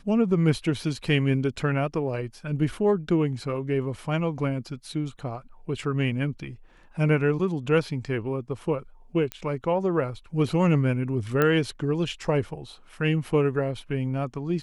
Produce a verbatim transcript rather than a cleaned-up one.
One of the mistresses came in to turn out the lights, and before doing so gave a final glance at Sue's cot, which remained empty, and at her little dressing table at the foot, which, like all the rest, was ornamented with various girlish trifles, framed photographs being not the least